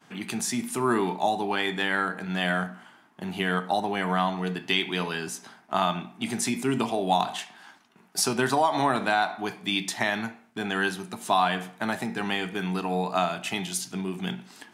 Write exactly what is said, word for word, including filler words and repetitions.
You can see through all the way there and there and here, all the way around where the date wheel is. Um, you can see through the whole watch. So there's a lot more of that with the ten than there is with the five, and I think there may have been little uh, changes to the movement.